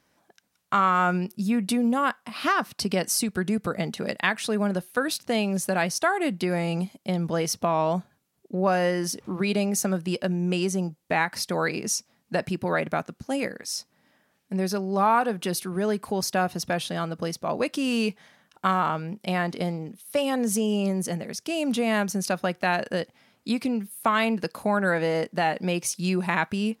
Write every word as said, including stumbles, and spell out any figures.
Um, you do not have to get super duper into it. Actually, one of the first things that I started doing in Blaseball was reading some of the amazing backstories that people write about the players. And there's a lot of just really cool stuff, especially on the Blaseball Wiki, um, and in fanzines, and there's game jams and stuff like that, that you can find the corner of it that makes you happy